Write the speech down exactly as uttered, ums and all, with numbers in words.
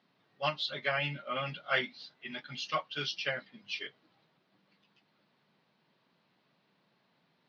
once again earned eighth in the Constructors' Championship.